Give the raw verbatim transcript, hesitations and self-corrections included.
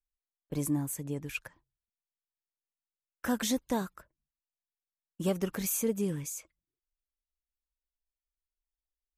— признался дедушка. «Как же так?» Я вдруг рассердилась.